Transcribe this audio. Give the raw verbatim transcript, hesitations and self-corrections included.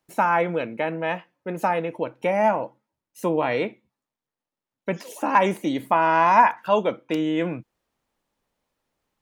ทรายเหมือนกันไหมเป็นทรายในขวดแก้วสวยเป็นทรายสีฟ้าเข้ากับธีม